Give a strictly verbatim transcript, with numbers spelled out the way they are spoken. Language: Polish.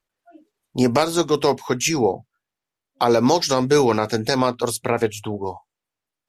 Nie bardzo go to obchodziło, ale można było na ten temat rozprawiać długo.